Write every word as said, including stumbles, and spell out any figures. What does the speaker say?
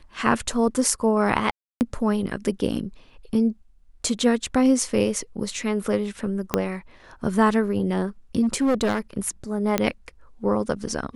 have told the score at any point of the game, and to judge by his face was translated from the glare of that arena into a dark and splenetic world of his own.